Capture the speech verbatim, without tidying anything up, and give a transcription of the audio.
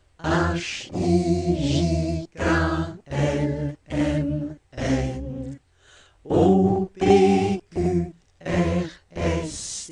H I J K L M N O P Q R S